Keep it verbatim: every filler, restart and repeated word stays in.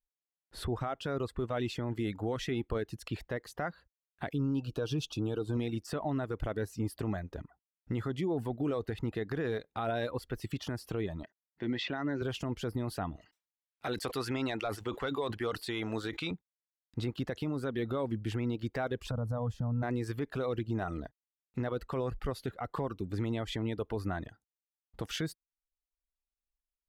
Słuchacze rozpływali się w jej głosie i poetyckich tekstach, a inni gitarzyści nie rozumieli, co ona wyprawia z instrumentem. Nie chodziło w ogóle o technikę gry, ale o specyficzne strojenie, wymyślane zresztą przez nią samą. Ale co to zmienia dla zwykłego odbiorcy jej muzyki? Dzięki takiemu zabiegowi brzmienie gitary przeradzało się na niezwykle oryginalne i nawet kolor prostych akordów zmieniał się nie do poznania. To wszystko